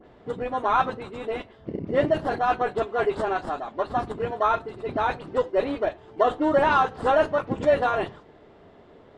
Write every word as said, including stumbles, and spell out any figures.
Supremo Mayawati ji ने केंद्र सरकार पर जमकर निशाना साधा। बसपा सुप्रीमो मायावती जी ने कहा कि जो गरीब है, मजदूर है, आज सड़क पर कुचले जा रहे हैं।